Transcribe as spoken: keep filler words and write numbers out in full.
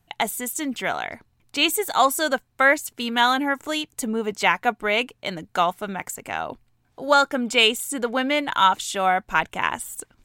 assistant driller. Jace is also the first female in her fleet to move a jackup rig in the Gulf of Mexico. Welcome, Jace, to the Women Offshore podcast.